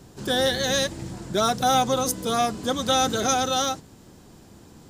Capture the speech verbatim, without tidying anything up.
ते गाता पुरस्ताद्यमुदा जहारा